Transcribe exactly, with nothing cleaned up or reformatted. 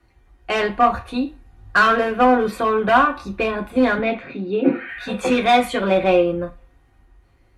Elle partit, enlevant le soldat qui perdit un étrier qui tirait sur les rênes.